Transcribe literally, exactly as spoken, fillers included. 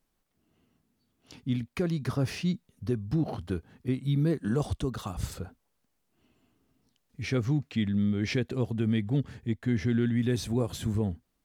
Il calligraphie des bourdes et y met l'orthographe. J'avoue qu'il me jette hors de mes gonds et que je le lui laisse voir souvent.